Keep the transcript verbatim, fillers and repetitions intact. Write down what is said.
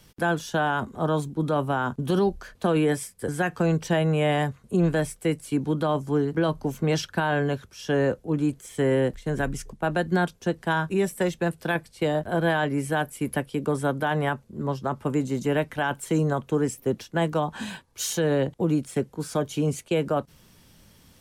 Dalsza rozbudowa dróg to jest zakończenie inwestycji budowy bloków mieszkalnych przy ulicy Księdza Biskupa Bednarczyka. Jesteśmy w trakcie realizacji takiego zadania, można powiedzieć, rekreacyjno-turystycznego przy ulicy Kusocińskiego.